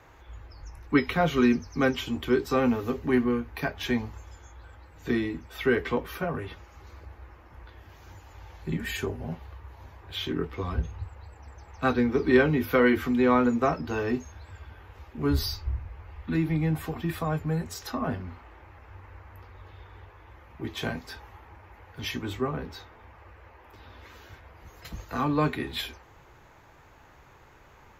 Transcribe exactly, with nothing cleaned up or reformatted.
We casually mentioned to its owner that we were catching the three o'clock ferry. "Are you sure?" she replied, adding that the only ferry from the island that day was leaving in forty-five minutes' time. We checked, and she was right. Our luggage